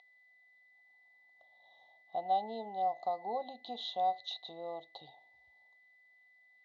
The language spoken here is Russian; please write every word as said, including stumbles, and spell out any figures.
анонимные алкоголики шаг четвертый